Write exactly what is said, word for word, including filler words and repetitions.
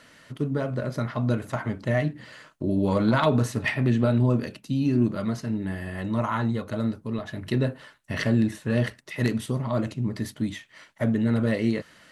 توت بقى ابدا مثلا احضر الفحم بتاعي واولعه، بس ما بحبش بقى ان هو يبقى كتير ويبقى مثلا آه، النار عاليه والكلام ده كله، عشان كده هيخلي الفراخ تتحرق بسرعه ولكن ما تستويش. بحب ان انا بقى ايه،